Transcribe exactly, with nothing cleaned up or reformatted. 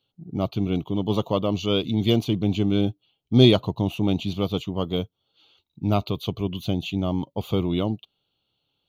na tym rynku, no bo zakładam, że im więcej będziemy my jako konsumenci zwracać uwagę na to, co producenci nam oferują,